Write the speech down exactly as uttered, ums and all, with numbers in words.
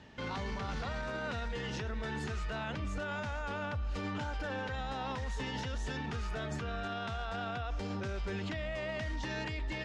Алматы мен жүрмін сізді аңсап, атырау сен жүрсің бізді аңсап, өпілген